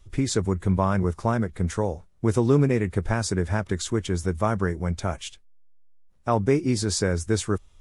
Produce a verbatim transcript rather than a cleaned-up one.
Piece of wood combined with climate control, with illuminated capacitive haptic switches that vibrate when touched. Al-Baiza says this